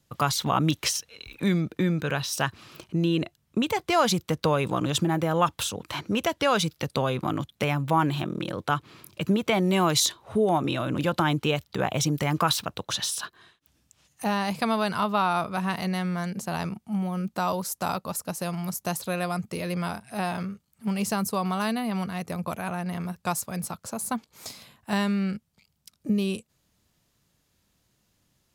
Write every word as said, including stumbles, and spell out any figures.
kasvaa miksi ympyrässä, niin mitä te olisitte toivonut, jos mennään teidän lapsuuteen? Mitä te olisitte toivonut teidän vanhemmilta, että miten ne olisi huomioinut jotain tiettyä esim. Teidän kasvatuksessa? Äh, ehkä mä voin avaa vähän enemmän mun taustaa, koska se on musta tässä relevantti. Eli mä, äh, mun isä on suomalainen ja mun äiti on korealainen ja mä kasvoin Saksassa. Ähm, niin